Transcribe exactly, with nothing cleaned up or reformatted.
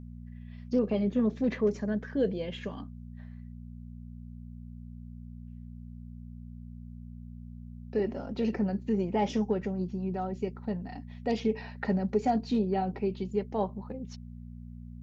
就我感觉这种复仇桥段特别爽。对的，就是可能自己在生活中已经遇到一些困难，但是可能不像剧一样可以直接报复回去。